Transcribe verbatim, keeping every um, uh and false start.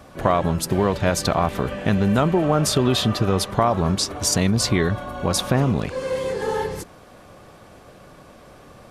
problems the world has to offer. And the number one solution to those problems, the same as here, was family.